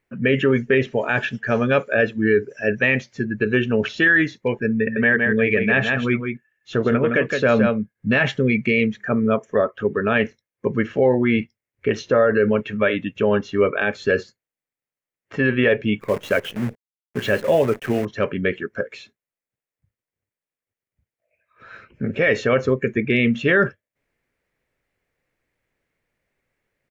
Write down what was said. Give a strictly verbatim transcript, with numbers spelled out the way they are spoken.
Major League Baseball action coming up as we have advanced to the divisional series, both in the American League and National League. So we're going to look at some National League games coming up for October ninth. But before we get started, I want to invite you to join so you have access to the V I P Club section, which has all the tools to help you make your picks. Okay, so let's look at the games here.